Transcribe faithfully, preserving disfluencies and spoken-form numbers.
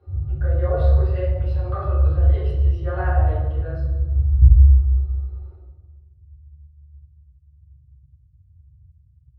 ikkagi oskusi, mis on kasutusel Eestis ja lääneriikides.